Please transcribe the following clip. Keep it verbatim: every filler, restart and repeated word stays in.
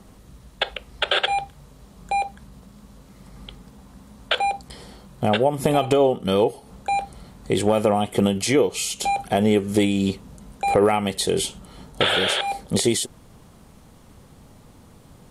Now, one thing I don't know is whether I can adjust any of the parameters of this. You see,